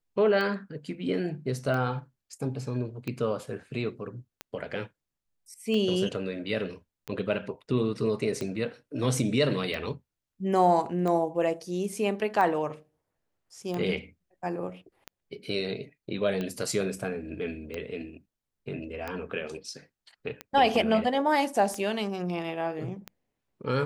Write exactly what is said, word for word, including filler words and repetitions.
Hola, aquí bien. Ya está, está empezando un poquito a hacer frío por, por acá. Estamos Sí, entrando en invierno. Aunque para tú, tú no tienes invierno. No es invierno allá, ¿no? no, no, por aquí siempre calor, siempre Sí. calor. Eh, igual en la estación están en, en, ve- en, en verano, creo, no sé. Eh, No, En es que no primavera. tenemos estaciones en general, ¿eh? Ah,